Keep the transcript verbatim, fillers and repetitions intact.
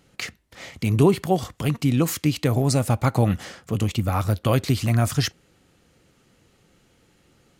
Den Durchbruch bringt die luftdichte rosa Verpackung, wodurch die Ware deutlich länger frisch